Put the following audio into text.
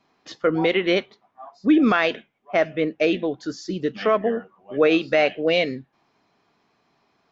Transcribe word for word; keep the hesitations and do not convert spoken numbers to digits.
permitted it, we might have been able to see the trouble way back when.